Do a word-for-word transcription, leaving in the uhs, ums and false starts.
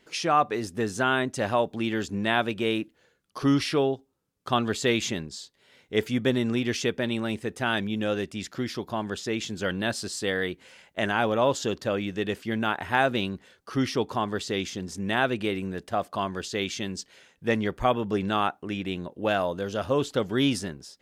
Workshop is designed to help leaders navigate crucial conversations. If you've been in leadership any length of time, you know that these crucial conversations are necessary. And I would also tell you that if you're not having crucial conversations, navigating the tough conversations, then you're probably not leading well. There's a host of reasons